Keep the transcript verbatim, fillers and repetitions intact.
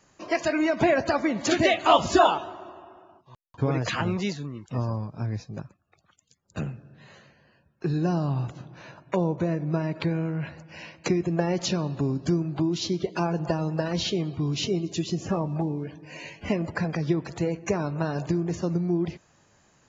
약자를 위한 베라타윈 절대 없어. 우리 강지수님께서. 어, 알겠습니다. Love, oh baby my girl. 그대 나의 전부, 눈부시게 아름다운 나의 신부. 신이 주신 선물. 행복한가요 그대가 만 눈에서 눈물이.